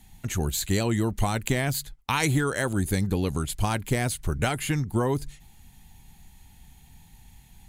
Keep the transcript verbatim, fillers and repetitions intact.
Or scale your podcast? I Hear Everything delivers podcast production, growth,